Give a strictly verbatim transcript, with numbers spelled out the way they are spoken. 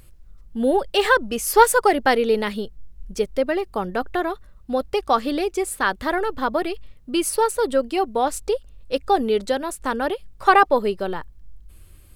ମୁଁ ଏହା ବିଶ୍ୱାସ କରିପାରିଲି ନାହିଁ, ଯେତେବେଳେ କଣ୍ଡକ୍ଟର ମୋତେ କହିଲେ ଯେ ସାଧାରଣ ଭାବରେ ବିଶ୍ୱାସଯୋଗ୍ୟ ବସ୍‌ଟି ଏକ ନିର୍ଜନ ସ୍ଥାନରେ ଖରାପ ହୋଇଗଲା!